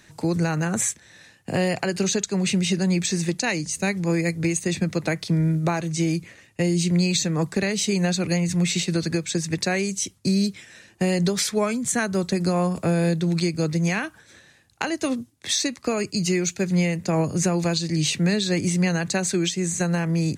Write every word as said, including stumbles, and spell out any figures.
dla nas, ale troszeczkę musimy się do niej przyzwyczaić, tak? Bo jakby jesteśmy po takim bardziej zimniejszym okresie i nasz organizm musi się do tego przyzwyczaić i do słońca, do tego długiego dnia. Ale to szybko idzie, już pewnie to zauważyliśmy, że i zmiana czasu już jest za nami